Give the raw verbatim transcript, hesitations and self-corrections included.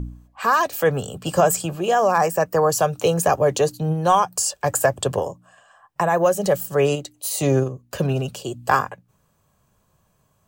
had for me because he realized that there were some things that were just not acceptable. And I wasn't afraid to communicate that.